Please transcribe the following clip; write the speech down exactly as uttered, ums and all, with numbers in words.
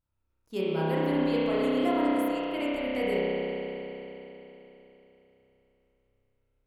என் மகன் விரும்பிய பள்ளியில் அவனுக்கு சீட் கிடைத்து விட்டது.